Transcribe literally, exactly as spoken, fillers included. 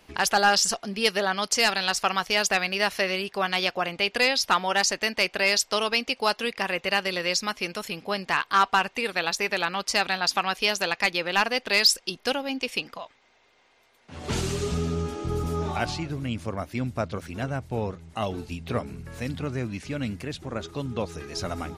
Hasta las diez de la noche abren las farmacias de Avenida Federico Anaya cuarenta y tres, Zamora setenta y tres, Toro veinticuatro y Carretera de Ledesma ciento cincuenta. A partir de las diez de la noche abren las farmacias de la calle Velarde tres y Toro veinticinco. Ha sido una información patrocinada por Auditrom, Centro de Audición en Crespo Rascón doce de Salamanca.